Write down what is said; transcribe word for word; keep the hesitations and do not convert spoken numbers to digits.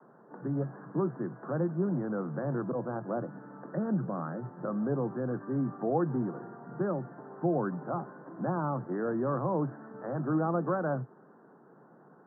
the exclusive credit union of Vanderbilt Athletics, and by the Middle Tennessee Ford dealers, built Ford tough. Now, here are your hosts, Andrew Allegretta